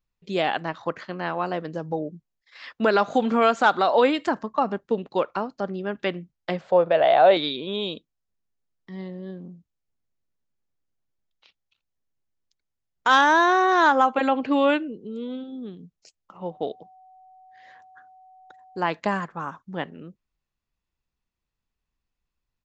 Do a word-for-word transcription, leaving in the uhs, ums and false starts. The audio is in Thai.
เดียอนาคตข้างหน้าว่าอะไรมันจะบูมเหมือนเราคุมโทรศัพท์แล้วโอ๊ยจากเมื่อก่อนเป็นปุ่มกดเอ้าตอนนี้มันเป็น iPhone ไปแล้วอย่างนี้เอออ่าเราไปลงทุนอืมโอ้โหรายการว่ะเหมือน